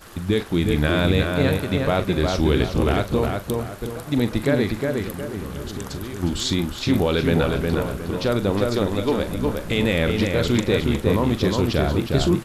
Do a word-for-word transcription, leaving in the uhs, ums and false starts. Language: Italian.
del Quirinale e anche di parte del suo elettorato? Dimenticare i russi ci vuole ben altro, cominciare da un'azione di governo energica sui temi economici e sociali e sul